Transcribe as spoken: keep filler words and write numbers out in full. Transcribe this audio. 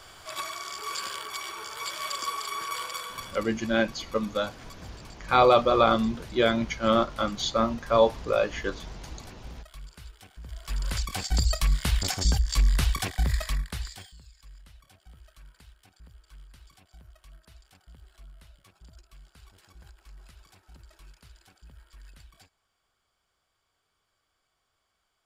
Originates from the Kalebaland, Yangcha and Sankalp glaciers.